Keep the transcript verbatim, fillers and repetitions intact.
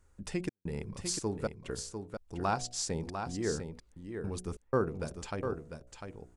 Take the name of Sylvester, the last saint last year, year was the third of that title. Of that title.